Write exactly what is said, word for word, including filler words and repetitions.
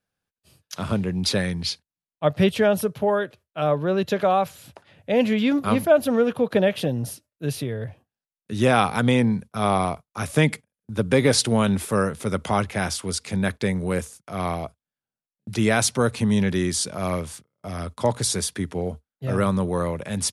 A hundred and change. Our Patreon support uh, really took off. Andrew, you um, you found some really cool connections this year. Yeah, I mean, uh, I think the biggest one for for the podcast was connecting with uh, diaspora communities of uh, Caucasus people yeah. around the world, and